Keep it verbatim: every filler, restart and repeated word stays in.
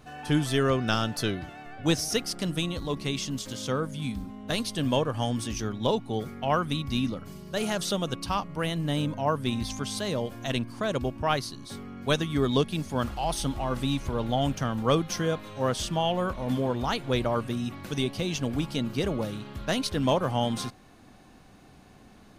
two zero nine two. With six convenient locations to serve you, Bankston Motorhomes is your local R V dealer. They have some of the top brand name R Vs for sale at incredible prices. Whether you are looking for an awesome R V for a long-term road trip or a smaller or more lightweight R V for the occasional weekend getaway, Bankston Motorhomes is